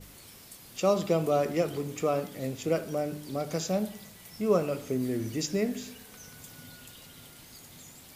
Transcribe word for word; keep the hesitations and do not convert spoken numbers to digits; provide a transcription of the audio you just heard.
Charles Gamba, Yap Boon Chuan and Suratman Markasan. You are not familiar with these names?